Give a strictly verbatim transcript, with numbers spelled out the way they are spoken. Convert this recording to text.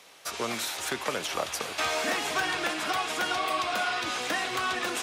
und für College-Schlagzeug.